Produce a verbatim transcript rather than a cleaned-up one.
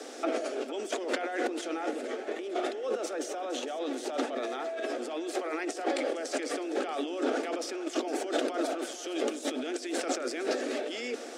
Vamos colocar ar-condicionado em todas as salas de aula do estado do Paraná. Os alunos do Paraná, a gente sabe que com essa questão do calor acaba sendo um desconforto para os professores e para os estudantes, a gente está trazendo. E